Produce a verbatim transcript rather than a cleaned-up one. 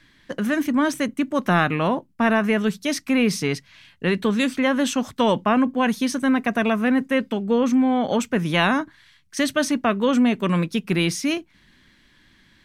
δεν θυμάστε τίποτα άλλο παρά διαδοχικές κρίσεις. Δηλαδή το δύο χιλιάδες οκτώ, πάνω που αρχίσατε να καταλαβαίνετε τον κόσμο ως παιδιά, ξέσπασε η παγκόσμια οικονομική κρίση